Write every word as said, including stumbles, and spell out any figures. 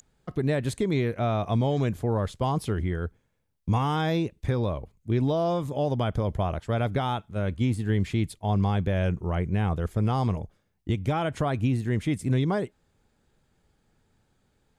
But Ned, just give me a, a moment for our sponsor here, MyPillow. We love all the MyPillow products, right? I've got the Geezy Dream sheets on my bed right now. They're phenomenal. You got to try Geezy Dream sheets. You know, you might